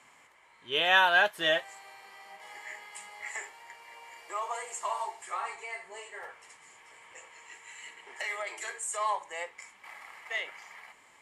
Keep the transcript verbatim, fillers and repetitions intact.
Yeah, that's it. Nobody's home. Try again later. Anyway, good solve, Nick. Thanks.